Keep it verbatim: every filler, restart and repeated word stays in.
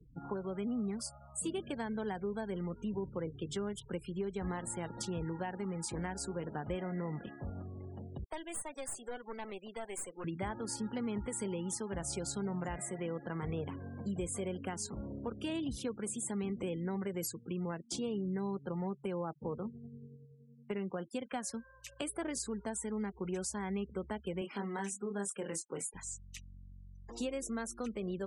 Juego de niños, sigue quedando la duda del motivo por el que George prefirió llamarse Archie en lugar de mencionar su verdadero nombre. Tal vez haya sido alguna medida de seguridad o simplemente se le hizo gracioso nombrarse de otra manera. Y de ser el caso, ¿por qué eligió precisamente el nombre de su primo Archie y no otro mote o apodo? Pero en cualquier caso, esta resulta ser una curiosa anécdota que deja más dudas que respuestas. ¿Quieres más contenido